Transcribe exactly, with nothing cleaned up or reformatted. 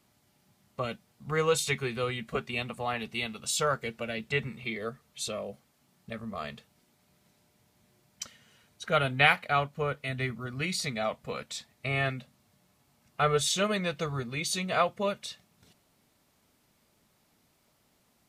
But realistically, though, you'd put the end of line at the end of the circuit, but I didn't here, so never mind. It's got a N A C output and a releasing output, and I'm assuming that the releasing output